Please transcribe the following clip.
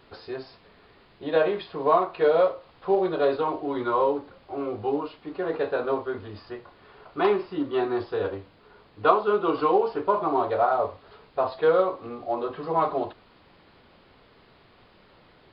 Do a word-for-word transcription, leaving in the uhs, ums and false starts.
Il arrive souvent que, pour une raison ou une autre, on bouge, puis que le katana veut glisser, même s'il est bien inséré. Dans un dojo, c'est pas vraiment grave, parce qu'on a toujours rencontré